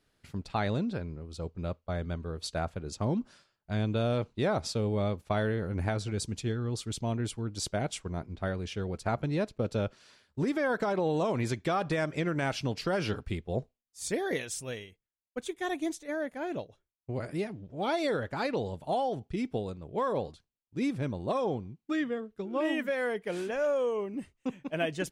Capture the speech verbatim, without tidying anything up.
from Thailand, and it was opened up by a member of staff at his home. And uh, yeah, so uh, fire and hazardous materials responders were dispatched. We're not entirely sure what's happened yet, but uh, leave Eric Idle alone. He's a goddamn international treasure, people. Seriously? What you got against Eric Idle? Well, yeah, why Eric Idle of all people in the world? Leave him alone. Leave Eric alone. Leave Eric alone. And I just